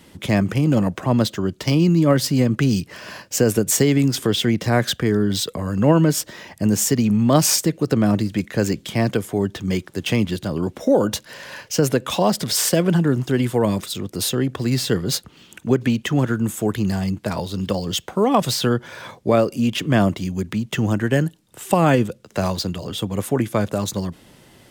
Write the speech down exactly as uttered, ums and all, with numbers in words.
campaigned on a promise to retain the R C M P, says that savings for Surrey taxpayers are enormous and the city must stick with the Mounties because it can't afford to make the changes. Now, the report says the cost of seven hundred thirty-four officers with the Surrey Police Service would be two hundred forty-nine thousand dollars per officer, while each Mountie would be two hundred five thousand dollars, so about a forty-five thousand dollars